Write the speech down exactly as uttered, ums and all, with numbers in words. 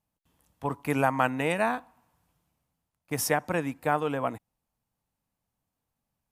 Porque la manera que se ha predicado el evangelio